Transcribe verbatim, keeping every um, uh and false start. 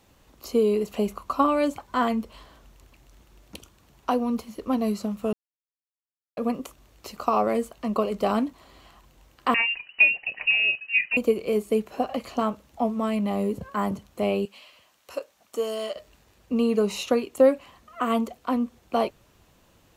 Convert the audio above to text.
to this place called Cara's, and I wanted my nose done for I went to Cara's and got it done, and what they did is they put a clamp on my nose and they put the needle straight through, and I'm like